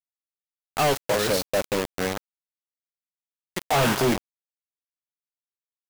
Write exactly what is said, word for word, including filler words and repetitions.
Oh, of course. Um, dude,